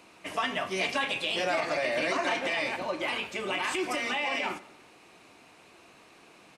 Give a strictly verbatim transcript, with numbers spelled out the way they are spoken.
Fun though. Yeah. It's like a game. Get out of there. It ain't like that. Oh, yeah. I do like shoots and ladders.